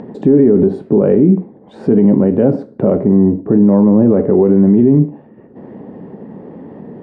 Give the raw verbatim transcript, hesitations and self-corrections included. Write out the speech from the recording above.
studio display, sitting at my desk talking pretty normally like I would in a meeting.